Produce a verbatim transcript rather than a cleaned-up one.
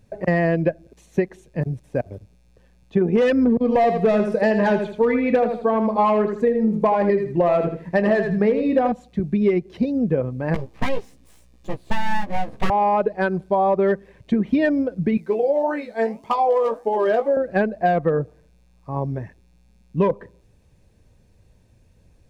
and six and seven. To him who loves us and has freed us from our sins by his blood, and has made us to be a kingdom and priests to serve as God and Father, to him be glory and power forever and ever. Amen. Look,